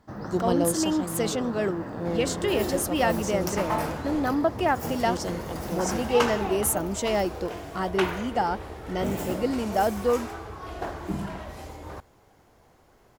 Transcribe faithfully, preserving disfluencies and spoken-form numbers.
Counselling ಸೆಷನ್ಗಳು ಎಷ್ಟು ಯಶಸ್ವಿಯಾಗಿದೆ ಅಂದರೆ ನಂಗೆ ನಂಬಕ್ಕೆ ಆಗ್ತಿಲ್ಲ. ಮೊದಲಿಗೆ ನನಗೆ ಸಂಶಯ ಇತ್ತು, ಆದರೆ ಈಗ ನನ್ನ ಹೆಗಲಿನಿಂದ ದೊಡ್ಡ